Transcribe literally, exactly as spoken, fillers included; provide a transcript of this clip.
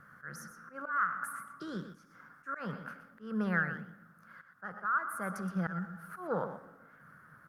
Relax, eat, drink, be merry. But God said to him, Fool,